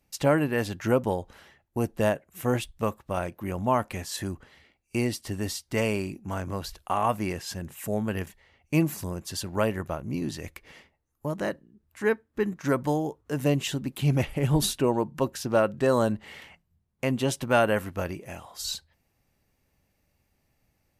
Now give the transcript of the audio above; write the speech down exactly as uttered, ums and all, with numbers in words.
started as a dribble with that first book by Greil Marcus, who is to this day my most obvious and formative influence as a writer about music. Well, that drip and dribble eventually became a hailstorm of books about Dylan and just about everybody else.